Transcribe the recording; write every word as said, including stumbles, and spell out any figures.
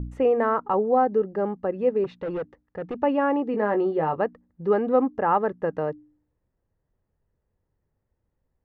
सेना औवा पर्यवेष्टयत् कतिपयानि दिनानि यावत् द्वन्द्वं प्रावर्तत।